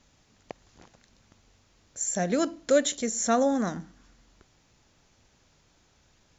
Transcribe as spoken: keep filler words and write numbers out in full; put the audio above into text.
салют точки с салоном